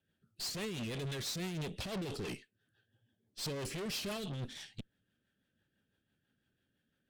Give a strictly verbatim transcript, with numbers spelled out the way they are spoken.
saying it, and they're saying it publicly. So if you're Shelton,